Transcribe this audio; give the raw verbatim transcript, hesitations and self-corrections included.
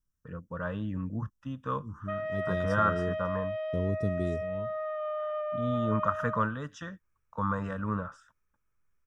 pero por ahí un gustito Ujú, hay que a dárselo el quedarse gusto. también. Los gustos en vida. ¿Sí? Y un café con leche con medialunas.